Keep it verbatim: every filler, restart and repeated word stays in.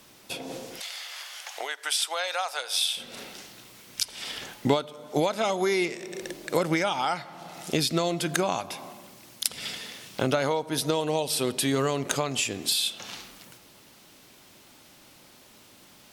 We persuade others. But what are we, what we are is known to God. And I hope is known also to your own conscience.